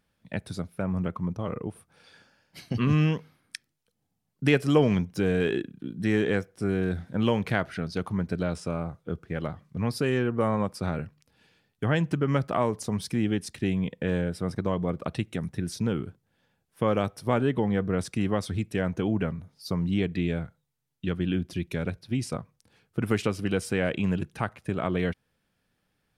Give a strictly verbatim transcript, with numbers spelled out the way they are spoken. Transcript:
femtonhundra kommentarer. Uff. Mm. Det är ett långt, det är ett, en lång caption så jag kommer inte läsa upp hela. Men hon säger bland annat så här. Jag har inte bemött allt som skrivits kring eh, Svenska Dagbladet-artikeln tills nu. För att varje gång jag börjar skriva så hittar jag inte orden som ger det jag vill uttrycka rättvisa. För det första så vill jag säga innerligt tack till alla er